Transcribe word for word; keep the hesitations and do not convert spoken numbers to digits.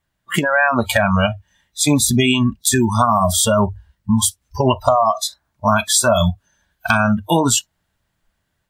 Looking around the camera, it seems to be in two halves, so you must pull apart like so, and all this